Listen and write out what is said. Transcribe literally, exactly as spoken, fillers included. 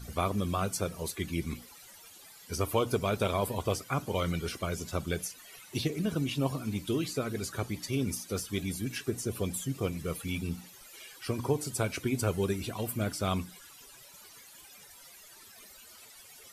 warme Mahlzeit ausgegeben. Es erfolgte bald darauf auch das Abräumen des Speisetabletts. Ich erinnere mich noch an die Durchsage des Kapitäns, dass wir die Südspitze von Zypern überfliegen. Schon kurze Zeit später wurde ich aufmerksam